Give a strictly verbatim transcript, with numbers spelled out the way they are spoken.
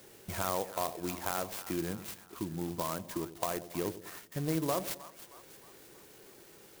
how uh, we have students who move on to applied fields, and they love